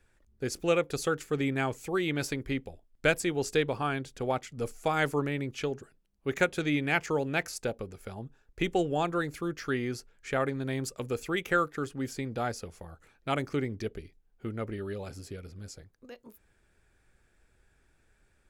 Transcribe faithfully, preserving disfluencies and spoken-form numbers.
They split up to search for the now three missing people. Betsy will stay behind to watch the five remaining children. We cut to the natural next step of the film, people wandering through trees, shouting the names of the three characters we've seen die so far, not including Dippy, who nobody realizes yet is missing.